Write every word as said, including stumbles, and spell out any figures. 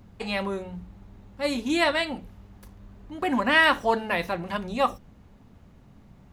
ไงมึงไอ้เฮียแม่งมึงเป็นหัวหน้าคนไหนสัตว์มึงทำอย่างนี้กับ